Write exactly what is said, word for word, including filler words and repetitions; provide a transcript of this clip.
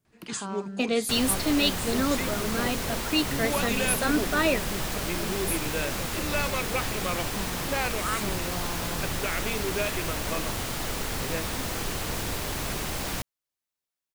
It is used to make vinyl bromide, a precursor to some fire.